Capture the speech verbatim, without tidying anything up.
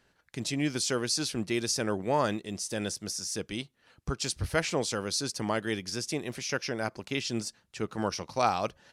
Continue the services from Data Center one in Stennis, Mississippi. Purchase professional services to migrate existing infrastructure and applications to a commercial cloud.